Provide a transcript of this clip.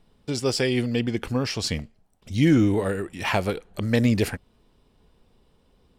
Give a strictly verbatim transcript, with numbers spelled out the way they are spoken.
is, let's say, even maybe the commercial scene. You are have a, a many different